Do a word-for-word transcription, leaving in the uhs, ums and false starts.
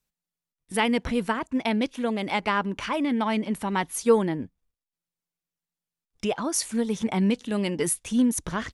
Seine privaten Ermittlungen ergaben keine neuen Informationen. Die ausführlichen Ermittlungen des Teams brachten